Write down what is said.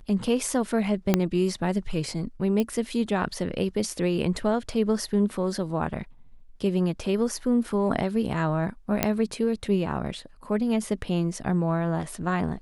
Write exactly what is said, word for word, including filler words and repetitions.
In case sulfur had been abused by the patient, we mix a few drops of A P I S three in twelve tablespoonfuls of water, giving a tablespoonful every hour or every two or three hours, according as the pains are more or less violent.